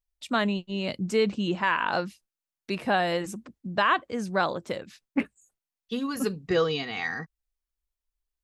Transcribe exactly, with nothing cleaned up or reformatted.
money did he have? Because that is relative. He was a billionaire.